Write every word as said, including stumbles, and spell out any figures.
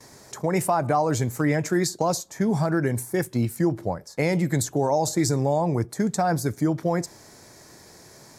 twenty-five dollars in free entries, plus two hundred fifty fuel points. And you can score all season long with two times the fuel points